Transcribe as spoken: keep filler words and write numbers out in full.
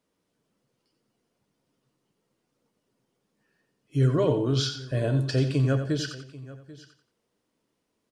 He arose, and taking up his